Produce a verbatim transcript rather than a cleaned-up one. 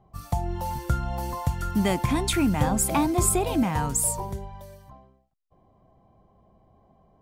The Country Mouse and the City Mouse.